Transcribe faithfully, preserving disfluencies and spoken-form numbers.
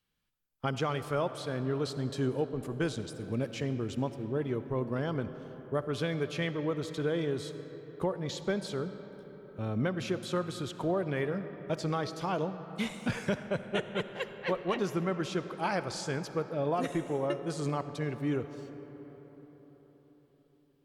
I'm Johnny Phelps, and you're listening to Open for Business, the Gwinnett Chamber's monthly radio program. And representing the Chamber with us today is Courtney Spencer, uh, Membership Services Coordinator. That's a nice title. what, what does the membership, I have a sense, but a lot of people, uh, this is an opportunity for you to